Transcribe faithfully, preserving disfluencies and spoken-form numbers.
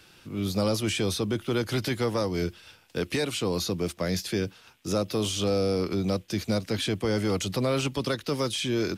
Znalazły się osoby, które krytykowały pierwszą osobę w państwie za to, że na tych nartach się pojawiła. Czy to należy potraktować